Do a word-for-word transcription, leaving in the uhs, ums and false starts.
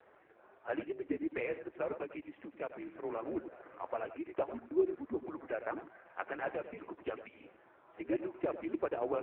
Hal ini menjadi P R besar bagi Disduk Capil Rolawun, apalagi di tahun dua ribu dua puluh mendatang akan ada Pilgub Jambi. Sehingga Dukcapil pada awal